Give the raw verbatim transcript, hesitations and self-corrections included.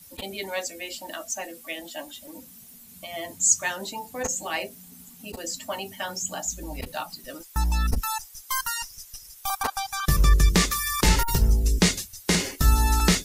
an Indian reservation outside of Grand Junction, and scrounging for his life. He was twenty pounds less when we adopted him.